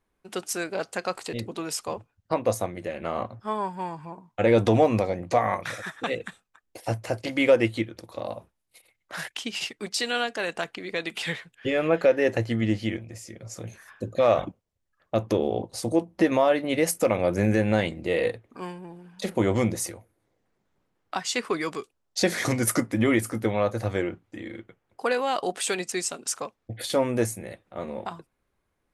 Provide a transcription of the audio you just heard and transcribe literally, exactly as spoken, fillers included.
突が高くてってえことですか？サンタさんみたいな、はあはあはあれがど真ん中にバーンってあって、た焚き火ができるとか、あ。焚き火、うちの中で焚き火ができる。家の中で焚き火できるんですよ。そういうとか、あと、そこって周りにレストランが全然ないんで、うん。シェフを呼ぶんですよ。あ、シェフを呼ぶ。シェフ呼んで作って、料理作ってもらって食べるっていうこれはオプションについてたんですか？オプションですね。あの、あ、